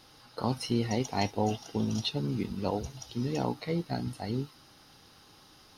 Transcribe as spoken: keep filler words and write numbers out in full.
嗰次喺大埔半春園路見到有雞蛋仔